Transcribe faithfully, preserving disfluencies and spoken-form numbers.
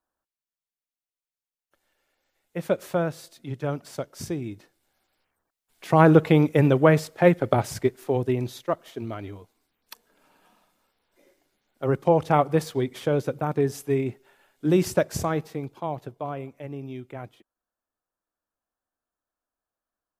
If at first you don't succeed, try looking in the waste paper basket for the instruction manual. A report out this week shows that that is the least exciting part of buying any new gadget.